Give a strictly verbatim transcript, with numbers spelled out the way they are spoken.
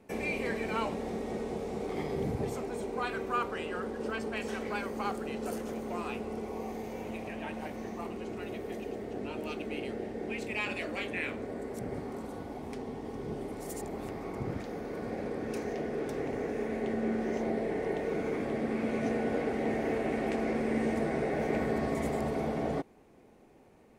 Be here, you know. This is, this is private property. You're, you're trespassing on private property. It's subject to a fine. I, I, I, you're probably just trying to get pictures, but you're not allowed to be here. Please get out of there right now.